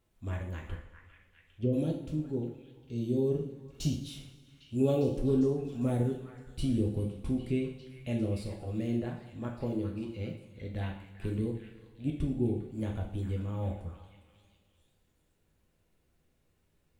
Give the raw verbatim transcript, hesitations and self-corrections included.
mar ng'ato. Joma tugo e yor tich nuang'o thuolo mar tiyo kod tuke e loso omenda makonyogi e, e dak, kendo gitugo nyaka pinje maoko.